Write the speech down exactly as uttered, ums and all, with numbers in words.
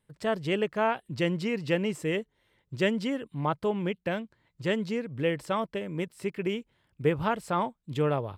ᱡᱮᱞᱮᱠᱟ ᱡᱚᱧᱡᱤᱨ ᱡᱟᱱᱤ ᱥᱮ ᱡᱚᱧᱡᱤᱨ ᱢᱟᱛᱚᱢ ᱢᱤᱫᱴᱟᱝ ᱡᱚᱧᱡᱤᱨ ᱵᱞᱮᱰ ᱥᱟᱣᱛᱮ ᱢᱤᱫ ᱥᱤᱠᱲᱤ ᱵᱮᱵᱷᱟᱨ ᱥᱟᱣ ᱡᱚᱲᱟᱣᱟ ᱾